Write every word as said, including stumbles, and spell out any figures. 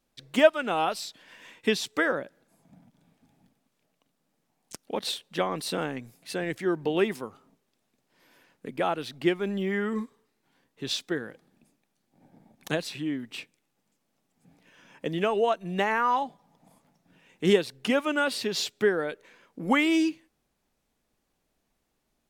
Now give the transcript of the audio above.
given us His Spirit. What's John saying? He's saying if you're a believer, that God has given you His Spirit. That's huge. And you know what? Now, He has given us His Spirit. We